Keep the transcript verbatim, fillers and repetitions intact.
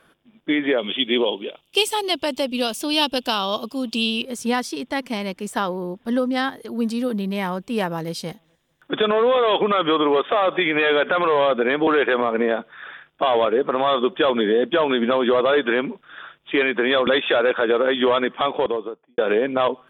ပေးစရာမရှိသေးပါဘူးဗျကိစ္စနဲ့ပတ်သက်ပြီးတော့အစိုးရဘက်ကရောအခုဒီရရှိအသက်ခံရတဲ့ကိစ္စကိုဘယ်လိုများဝန်ကြီးတို့အနေနဲ့ရောသိရပါလဲရှင်ကျွန်တော်တို့ကတော့ခုနပြောသလိုစအသိကနေကတမတော်ကသတင်းပို့တဲ့အထက်မှာကနေကပါပါတယ်ပထမဆုံးပျောက်နေတယ်ပျောက်နေပြီးတော့ရွာသားတွေသတင်းစီကနေသတင်းရောက်လိုက်ရှာတဲ့ခါကျတော့အဲရွာနေဖမ်းခေါ်တော့ဆိုသိရတယ်နောက်